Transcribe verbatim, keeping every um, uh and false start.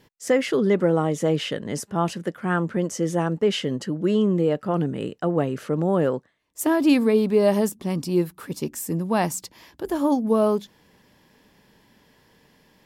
Social liberalisation is part of the Crown Prince's ambition to wean the economy away from oil. Saudi Arabia has plenty of critics in the West, but the whole world